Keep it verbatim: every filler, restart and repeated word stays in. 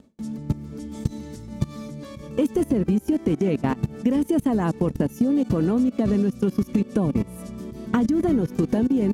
Este servicio te llega gracias a la aportación económica de nuestros suscriptores. Ayúdanos tú también